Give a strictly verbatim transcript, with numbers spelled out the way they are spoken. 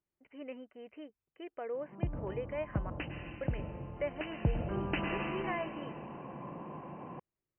भी नहीं की थी कि पड़ोस में खोले गए हमारे में पहले दिन ही तस्वीर आएगी।